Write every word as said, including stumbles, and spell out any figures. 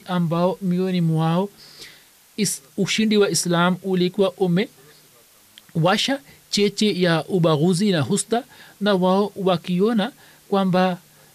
ambao mioni mwao is, ushindi wa Islam ulikuwa umewasha cheche ya ubaguzi na husda, na wao wakiona kwamba